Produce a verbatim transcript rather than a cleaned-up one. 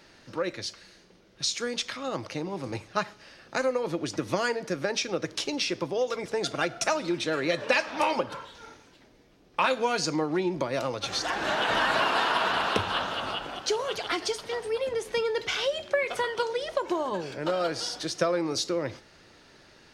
break, a, a strange calm came over me. I, I don't know if it was divine intervention or the kinship of all living things, but I tell you, Jerry, at that moment, I was a marine biologist. George, I've just been reading this thing in the paper. It's unbelievable. I know, I was just telling them the story.